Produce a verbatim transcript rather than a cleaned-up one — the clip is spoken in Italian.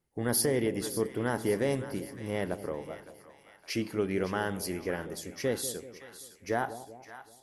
Una serie di sfortunati eventi ne è la prova: ciclo di romanzi di grande successo, già